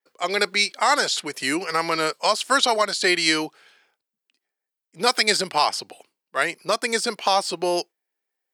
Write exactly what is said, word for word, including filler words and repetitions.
I'm going to be honest with you, and I'm going to also, first I want to say to you, nothing is impossible, right? Nothing is impossible